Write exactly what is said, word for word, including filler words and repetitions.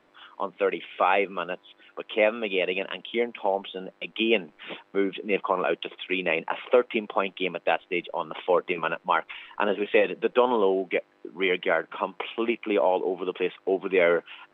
on thirty-five minutes. But Kevin McGettigan and Kieran Thompson again moved Naomh Conaill out to three nine, a thirteen-point game at that stage on the fourteen-minute mark. And as we said, the Dunloe rear guard completely all over the place over there.